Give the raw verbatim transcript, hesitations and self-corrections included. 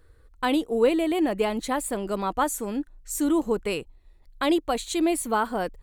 आणि उएलेले नद्यांच्या संगमापासून सुरू होते आणि पश्चिमेस वाहत